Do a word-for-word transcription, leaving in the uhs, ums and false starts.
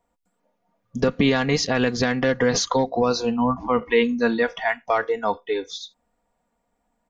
The pianist Alexander Dreskowk was renowned for playing the left hand part in octaves.